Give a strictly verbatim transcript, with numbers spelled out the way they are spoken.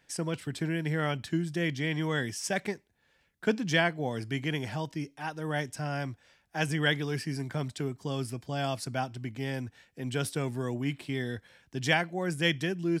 So much for tuning in here on Tuesday, January second. Could the Jaguars be getting healthy at the right time as the regular season comes to a close? The playoffs about to begin in just over a week here. The Jaguars, they did lose